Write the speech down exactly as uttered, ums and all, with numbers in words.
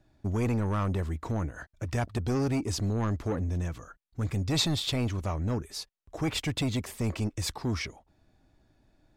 waiting around every corner, adaptability is more important than ever. When conditions change without notice, quick strategic thinking is crucial.